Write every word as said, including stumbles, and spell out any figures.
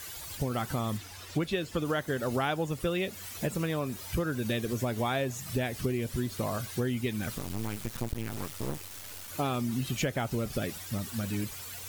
porn dot com, which is, for the record, a Rivals affiliate. I had somebody on Twitter today that was like, why is Dak Twitty a three-star? Where are you getting that from? I'm like, the company I work for. Um, you should check out the website, my, my dude.